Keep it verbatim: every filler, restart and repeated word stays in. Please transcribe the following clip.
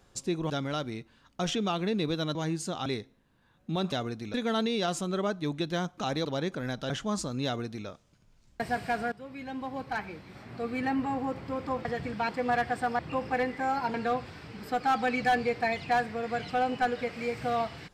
वसतिगृह मिळावे अशी मागणी निवेदनाद्वारे आले. मंत्री यावेळी दिले. मंत्रिगणांनी या संदर्भात योग्य त्या कार्याद्वारे करण्यात आश्वासन यावेळी दिलं. सरकारचा जो विलंब होत आहे तो विलंब होतो तो राज्यातील बाचे मराठा समाज तोपर्यंत आनंद स्वतः बलिदान देत आहेत. त्याचबरोबर कळंब तालुक्यातली एक